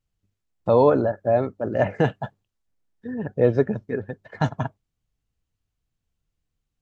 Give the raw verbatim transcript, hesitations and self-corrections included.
هقول لك فاهم فال- هي الفكره في كده.